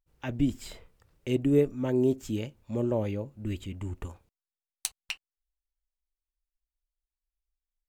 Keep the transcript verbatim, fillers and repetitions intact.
abich e dwe mang'ichie moloyo dweche duto.